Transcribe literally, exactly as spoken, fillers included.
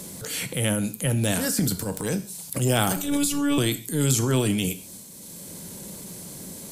and and that. That seems appropriate. Yeah, it was really it was really neat.